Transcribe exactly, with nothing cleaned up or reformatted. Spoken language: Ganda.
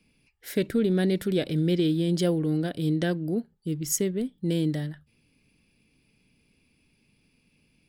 Ffe tulima ne tulya emmere ey'enjawulo nga endaggu, ebisebe n'endala.